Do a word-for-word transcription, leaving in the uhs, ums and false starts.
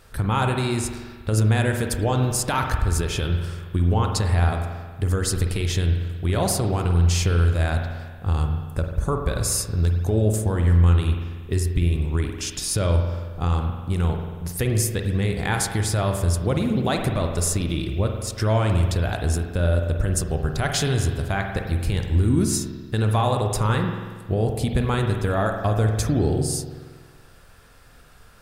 commodities, doesn't matter if it's one stock position, we want to have diversification. We also want to ensure that um, the purpose and the goal for your money is being reached. So, um, you know, things that you may ask yourself is, what do you like about the C D? What's drawing you to that? Is it the, the principal protection? Is it the fact that you can't lose in a volatile time? Well, keep in mind that there are other tools